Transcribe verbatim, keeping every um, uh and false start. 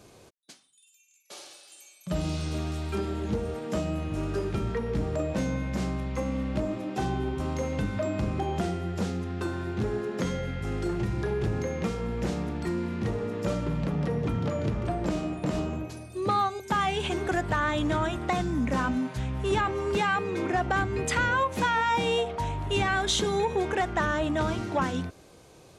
น้อยเต้นรำยำยำระบำเท้าไฟยาวชูกระต่ายน้อยไกว